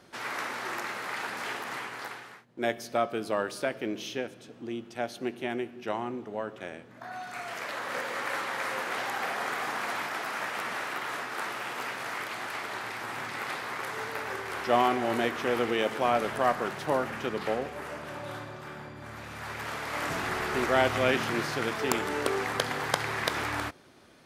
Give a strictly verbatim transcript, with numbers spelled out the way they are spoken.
Next up is our second shift lead test mechanic, John Duarte. John will make sure that we apply the proper torque to the bolt. Congratulations to the team.